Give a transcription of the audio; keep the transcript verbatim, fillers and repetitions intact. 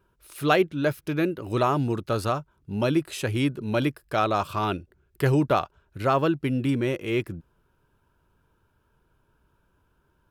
flight lieutenant Ghulam Murtaza ملک شہید ملک کالا خان، کہوٹہ، راولپنڈی میں ایک